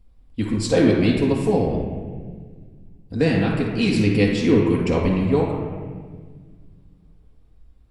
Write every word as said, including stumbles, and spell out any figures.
You can stay with me till the fall, and then I could easily get you a good job in New York.